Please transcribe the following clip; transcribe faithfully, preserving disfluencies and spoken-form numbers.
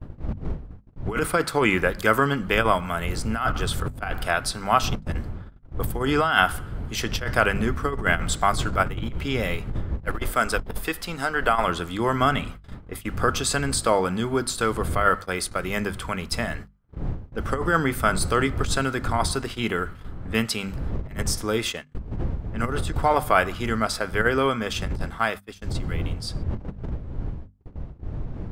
What if I told you that government bailout money is not just for fat cats in Washington? Before you laugh, you should check out a new program sponsored by the E P A that refunds up to fifteen hundred dollars of your money if you purchase and install a new wood stove or fireplace by the end of twenty ten. The program refunds thirty percent of the cost of the heater, venting, and installation. In order to qualify, the heater must have very low emissions and high efficiency ratings.